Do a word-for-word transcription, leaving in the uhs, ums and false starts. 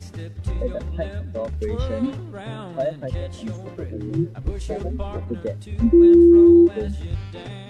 Đây là hạnh cooperation. Phải phải catch you. I push your partner to and fro as you dance.